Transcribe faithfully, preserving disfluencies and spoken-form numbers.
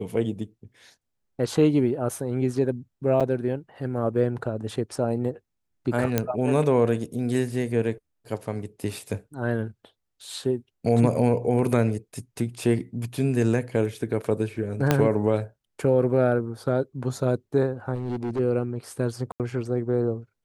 Kafa gidik. Ya şey gibi aslında İngilizce'de brother diyorsun. Hem abi hem kardeş. Hepsi aynı bir Aynen kavram. ona doğru İngilizceye göre kafam gitti işte. Aynen. Şey, Ona, Türk o- oradan gitti. Türkçe bütün diller karıştı kafada şu an. Çorba. çorba var. Bu saat, bu saatte hangi dili öğrenmek istersin konuşursak böyle olur.